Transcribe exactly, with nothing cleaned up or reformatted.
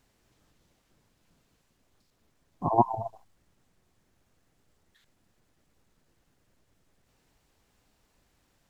哦，